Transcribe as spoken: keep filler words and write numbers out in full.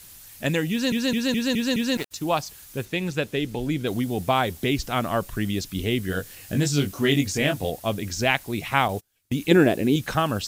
And they're using, using, using, using, using, using to us the things that they believe that we will buy based on our previous behavior. And this is a great example of exactly how the internet and e-commerce